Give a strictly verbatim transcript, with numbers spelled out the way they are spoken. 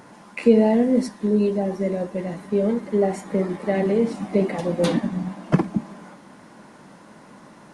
Quedaron excluidas de la operación las centrales de carbón.